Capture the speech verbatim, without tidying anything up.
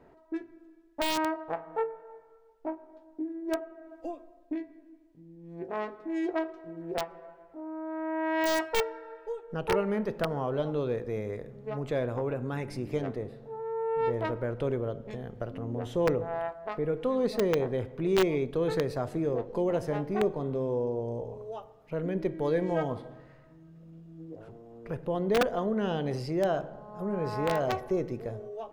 Naturalmente estamos hablando de, de muchas de las obras más exigentes del repertorio para, para trombón solo, pero todo ese despliegue y todo ese desafío cobra sentido cuando realmente podemos responder a una necesidad, a una necesidad estética.